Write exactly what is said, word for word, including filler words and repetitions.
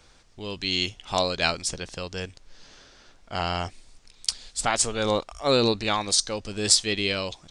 will be hollowed out instead of filled in. Uh, so that's a little, a little beyond the scope of this video.